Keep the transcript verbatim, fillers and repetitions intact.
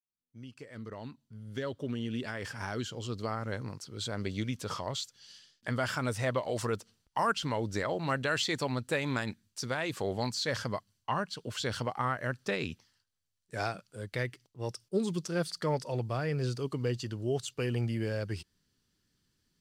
Mieke en Bram, welkom in jullie eigen huis als het ware. Want we zijn bij jullie te gast. En wij gaan het hebben over het artsmodel. Maar daar zit al meteen mijn twijfel. Want zeggen we arts of zeggen we A R T? Ja, uh, kijk, wat ons betreft kan het allebei. En is het ook een beetje de woordspeling die we hebben.